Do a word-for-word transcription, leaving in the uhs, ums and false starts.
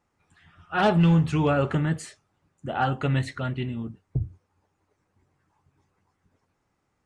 I have known true alchemists, the alchemist continued.